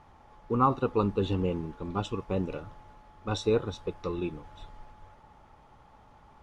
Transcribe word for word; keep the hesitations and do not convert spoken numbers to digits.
Un altre plantejament que em va sorprendre va ser respecte al Linux.